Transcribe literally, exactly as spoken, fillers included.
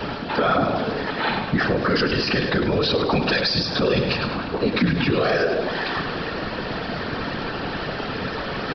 Il faut que je dise quelques mots sur le contexte historique et culturel